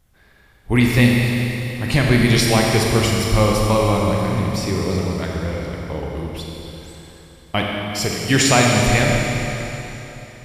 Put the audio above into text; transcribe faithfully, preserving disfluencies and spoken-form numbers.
What do you think? I can't believe you just liked this person's post, blah, blah, blah. Like, I didn't even see what it was. I went back to Reddit. I was like, oh, oops. I said, you're siding with him?